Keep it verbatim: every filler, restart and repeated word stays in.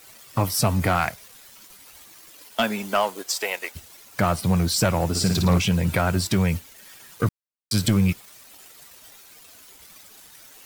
of some guy. I mean, notwithstanding. God's the one who set all this into motion, and God is doing, or is doing